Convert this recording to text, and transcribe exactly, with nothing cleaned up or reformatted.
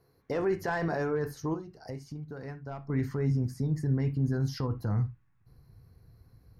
Every time I read through it, I seemed to end up rephrasing things and making them shorter.